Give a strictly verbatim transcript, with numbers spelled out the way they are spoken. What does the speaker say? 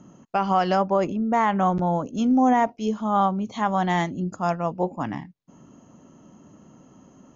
و حالا با این برنامه و این مربیها میتوانند این کار را بکنند.